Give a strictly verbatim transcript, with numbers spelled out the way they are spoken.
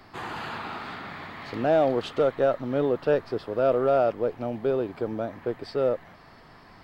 So now we're stuck out in the middle of Texas without a ride, waiting on Billy to come back and pick us up.